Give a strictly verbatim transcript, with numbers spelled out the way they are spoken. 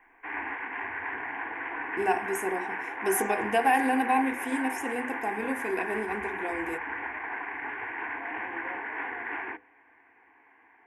لا بصراحة، بس ب- ده بقى اللي انا بعمل فيه نفس اللي انت بتعمله في الاغاني الاندر جراوند يعني.